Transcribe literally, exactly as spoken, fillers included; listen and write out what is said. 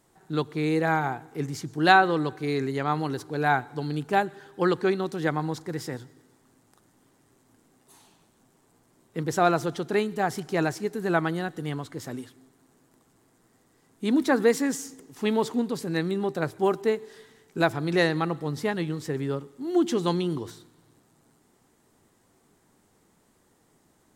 lo que era el discipulado, lo que le llamamos la escuela dominical o lo que hoy nosotros llamamos crecer. Empezaba a las ocho treinta, así que a las siete de la mañana teníamos que salir. Y muchas veces fuimos juntos en el mismo transporte, la familia del hermano Ponciano y un servidor, muchos domingos.